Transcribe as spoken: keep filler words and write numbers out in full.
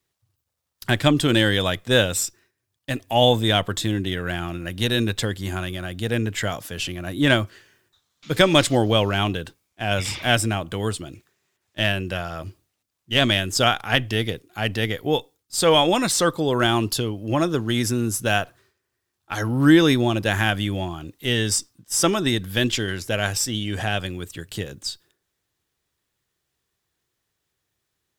I come to an area like this and all the opportunity around, and I get into turkey hunting and I get into trout fishing, and I, you know, become much more well-rounded as, as an outdoorsman. And, uh, yeah, man, so I, I dig it. I dig it. Well, so I want to circle around to one of the reasons that I really wanted to have you on is some of the adventures that I see you having with your kids.